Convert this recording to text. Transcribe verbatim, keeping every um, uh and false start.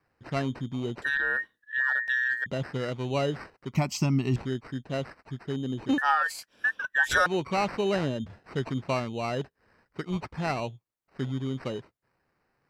trying to be as best there ever was. To catch them is your true test. To train them is your cause. Travel across the land, searching far and wide, for each pal for you to enslave.